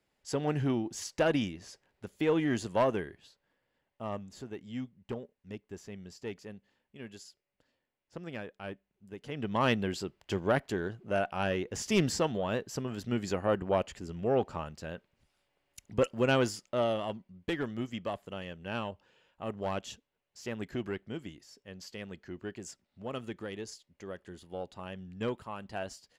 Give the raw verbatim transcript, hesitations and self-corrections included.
someone who studies the failures of others um, so that you don't make the same mistakes. And, you know, just something I, I that came to mind, there's a director that I esteem somewhat. Some of his movies are hard to watch because of moral content. But when I was uh, a bigger movie buff than I am now, I would watch Stanley Kubrick movies. And Stanley Kubrick is one of the greatest directors of all time. No contest.